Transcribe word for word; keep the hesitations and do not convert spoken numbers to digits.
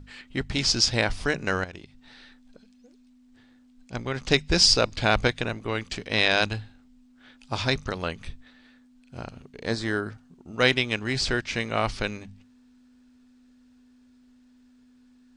your piece is half written already. I'm going to take this subtopic and I'm going to add a hyperlink. Uh, as you're writing and researching, often